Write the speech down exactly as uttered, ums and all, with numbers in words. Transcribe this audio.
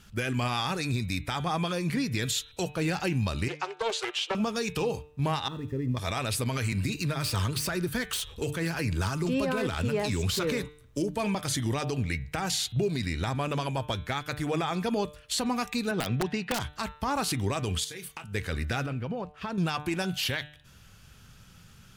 Dahil maaaring hindi tama ang mga ingredients o kaya ay mali ang dosage ng mga ito. Maaari ka rin makaranas ng mga hindi inaasahang side effects o kaya ay lalong paglala ng iyong sakit. Upang makasiguradong ligtas, bumili lamang ng mga mapagkakatiwalaang gamot sa mga kilalang butika. At para siguradong safe at dekalidad ang gamot, hanapin ang check.